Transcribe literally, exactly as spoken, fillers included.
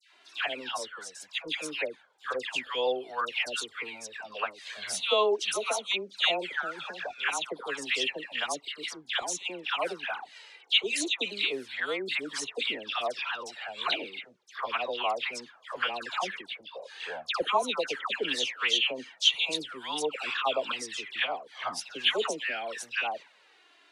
timing calculator, thinking that birth control or cancer screening is on the way. So just as we can counsel the massive organization and now cases bouncing out of that, it used to be a very big recipient of Title ten money to provide a lodging around the country to people. Yeah. The problem is that the Trump administration changed the rules on how that money is distributed out. The difference now is that